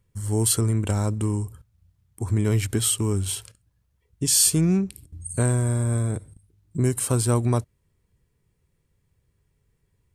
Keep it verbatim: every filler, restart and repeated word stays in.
vou ser lembrado por milhões de pessoas. E sim, é, meio que fazer alguma